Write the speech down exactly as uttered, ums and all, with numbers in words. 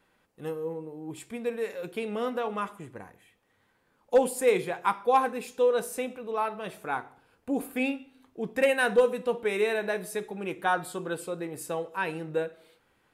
O Spindle, quem manda é o Marcos Braz. Ou seja, a corda estoura sempre do lado mais fraco. Por fim, o treinador Vitor Pereira deve ser comunicado sobre a sua demissão ainda